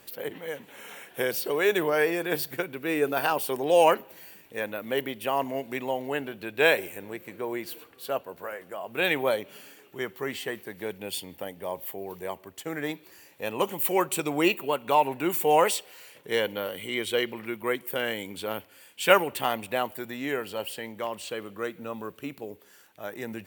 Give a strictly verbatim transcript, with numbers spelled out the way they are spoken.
Amen. And so anyway, it is good to be in the house of the Lord. And uh, maybe John won't be long-winded today, and we could go eat supper, praise God. But anyway, we appreciate the goodness and thank God for the opportunity. And looking forward to the week, what God will do for us. And uh, He is able to do great things. Uh, several times down through the years, I've seen God save a great number of people uh, in the